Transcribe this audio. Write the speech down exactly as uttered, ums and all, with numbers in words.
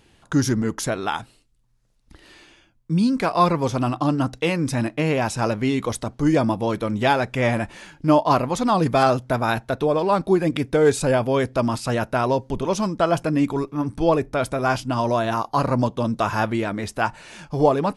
kysymyksellä. Minkä arvosanan annat ensin E S L-viikosta pyjamavoiton jälkeen? No arvosana oli välttävä, että tuolla ollaan kuitenkin töissä ja voittamassa ja tämä lopputulos on tällaista niin kuin puolittaista läsnäoloa ja armotonta häviämistä. Huolimatta